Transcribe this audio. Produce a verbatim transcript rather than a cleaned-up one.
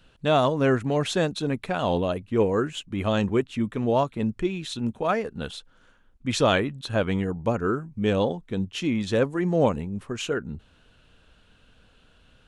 Now there's more sense in a cow like yours, behind which you can walk in peace and quietness, besides having your butter, milk, and cheese every morning for certain."